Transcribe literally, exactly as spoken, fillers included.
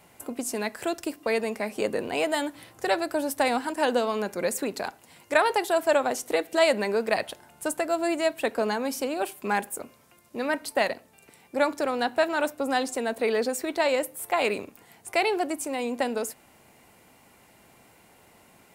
skupić się na krótkich pojedynkach jeden na jeden, które wykorzystają handheldową naturę Switcha. Gra ma także oferować tryb dla jednego gracza. Co z tego wyjdzie, przekonamy się już w marcu. Numer cztery. Grą, którą na pewno rozpoznaliście na trailerze Switcha, jest Skyrim. Skyrim w edycji na Nintendo